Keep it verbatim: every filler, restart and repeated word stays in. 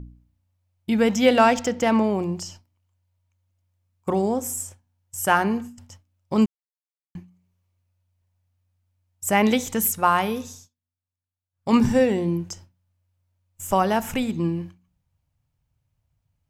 Über dir leuchtet der Mond, groß, sanft und sein Licht ist weich, umhüllend, voller Frieden.